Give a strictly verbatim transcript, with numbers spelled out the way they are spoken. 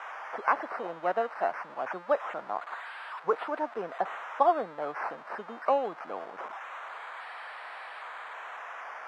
to ascertain whether a person was a witch or not, which would have been a foreign notion to the old laws.